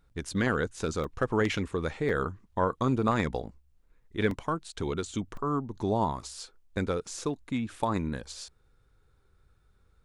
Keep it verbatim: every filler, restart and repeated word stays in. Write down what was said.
Its merits as a preparation for the hair are undeniable. It imparts to it a superb gloss and a silky fineness.